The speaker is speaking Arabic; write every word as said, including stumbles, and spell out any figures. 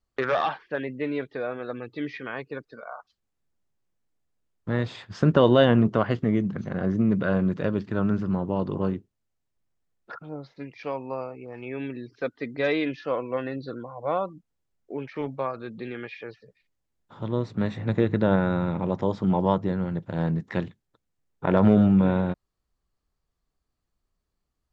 بيبقى احسن. الدنيا بتبقى لما تمشي معاك كده بتبقى احسن. ماشي، بس انت والله يعني انت وحشني جدا، يعني عايزين نبقى نتقابل كده وننزل مع بعض قريب. خلاص ان شاء الله، يعني يوم السبت الجاي ان شاء الله ننزل مع بعض ونشوف بعض الدنيا ماشية ازاي. خلاص ماشي، احنا كده كده على تواصل مع بعض يعني، وهنبقى نتكلم على العموم.